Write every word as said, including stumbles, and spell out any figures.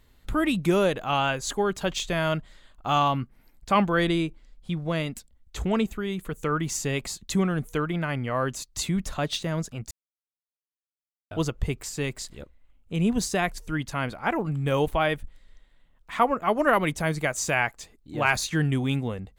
pretty good. Uh, scored a touchdown. Um, Tom Brady, he went twenty-three for thirty-six, two hundred thirty-nine yards, two touchdowns, and two was a pick six. Yep. And he was sacked three times. I don't know if I've how I wonder how many times he got sacked yeah. last year in New England.